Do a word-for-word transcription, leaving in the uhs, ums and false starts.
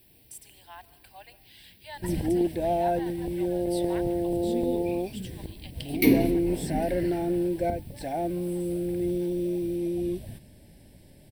Stille i retten i Kolding. Her er en